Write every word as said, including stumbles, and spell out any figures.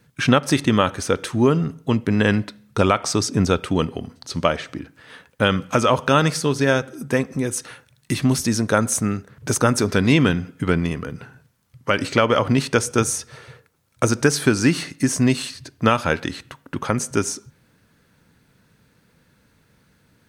schnappt sich die Marke Saturn und benennt Galaxus in Saturn um, zum Beispiel. Ähm, also auch gar nicht so sehr denken jetzt, ich muss diesen ganzen, das ganze Unternehmen übernehmen. Weil ich glaube auch nicht, dass das, also das für sich ist nicht nachhaltig. Du, du kannst das